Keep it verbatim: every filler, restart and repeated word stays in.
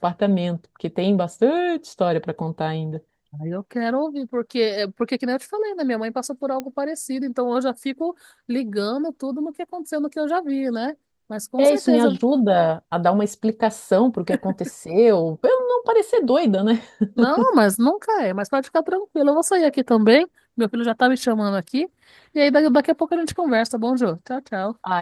apartamento, porque tem bastante história para contar ainda. Aí eu quero ouvir, porque, porque que nem eu te falei, né? Minha mãe passou por algo parecido, então eu já fico ligando tudo no que aconteceu, no que eu já vi, né? Mas com É, isso me certeza. ajuda a dar uma explicação para o que aconteceu, para eu não parecer doida, né? Não, mas nunca é. Mas pode ficar tranquilo. Eu vou sair aqui também. Meu filho já tá me chamando aqui. E aí, daqui daqui a pouco a gente conversa, tá bom, Jô? Tchau, tchau.